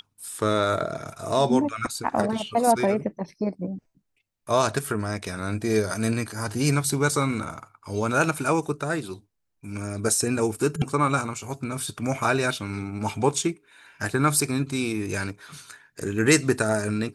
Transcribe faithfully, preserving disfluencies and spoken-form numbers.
فا اه برضه عندك نفس حق الحاجات والله، حلوة الشخصيه. طريقة التفكير دي. اه هتفرق معاك يعني، انت يعني انك هتيجي نفسك مثلا، هو انا انا في الاول كنت عايزه، ما- بس ان لو فضلت مقتنع لا انا مش هحط لنفسي طموح عالي عشان ما احبطش، هتلاقي نفسك ان انت يعني الريت بتاع انك